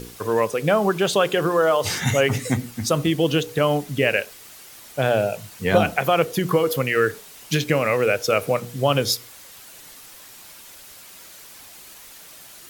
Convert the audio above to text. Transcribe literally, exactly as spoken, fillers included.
Everywhere else, like, no, we're just like everywhere else. Like some people just don't get it. Uh, yeah. But I thought of two quotes when you were just going over that stuff. One, one is